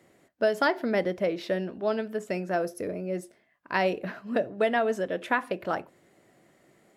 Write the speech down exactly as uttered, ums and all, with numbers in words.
But aside from meditation, one of the things I was doing is I, when I was at a traffic light,